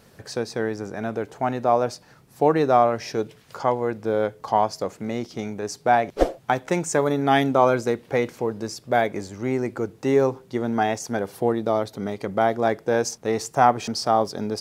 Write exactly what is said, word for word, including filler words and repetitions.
Accessories is another twenty dollars. forty dollars should cover the cost of making this bag. I think seventy-nine dollars they paid for this bag is really good deal given my estimate of forty dollars to make a bag like this. They established themselves in this